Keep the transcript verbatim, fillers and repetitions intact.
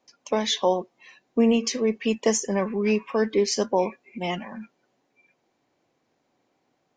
threshold, we need to repeat this in a reproducible manner.